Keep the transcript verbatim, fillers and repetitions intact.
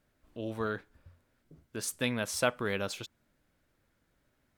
over this thing that separated us for